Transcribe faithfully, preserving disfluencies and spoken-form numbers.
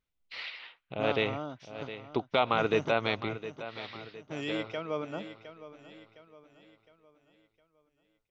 हाँ अरे, हाँ। तुक्का मार देता मैं भी। ये क्या बाबा ना।